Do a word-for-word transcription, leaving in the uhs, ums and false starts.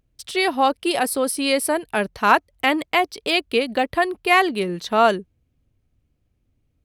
राष्ट्रीय hockey association अर्थात N H A के गठन कयल गेल छल।